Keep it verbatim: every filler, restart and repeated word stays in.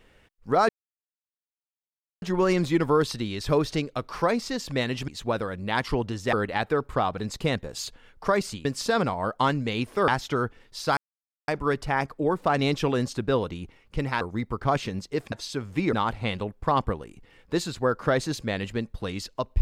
Roger Williams University is hosting a crisis management whether a natural disaster at their Providence campus. Crisis seminar on May third. Disaster, cyber attack, or financial instability can have repercussions if severe not handled properly. This is where crisis management plays a